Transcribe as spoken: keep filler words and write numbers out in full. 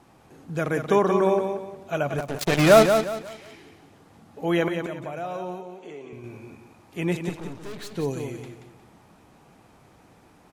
de retorno a la presencialidad, obviamente amparado en, en este contexto de